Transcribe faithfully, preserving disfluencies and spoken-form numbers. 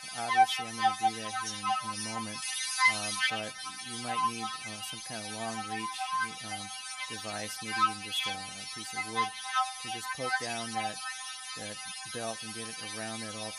Obviously, I'm going to do that here in, in a moment, uh, but you might need uh, some kind of long reach um, device, maybe even just a, a piece of wood, to just poke down that, that belt and get it around that all